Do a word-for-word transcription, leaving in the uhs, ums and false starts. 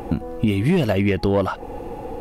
也越来越多了。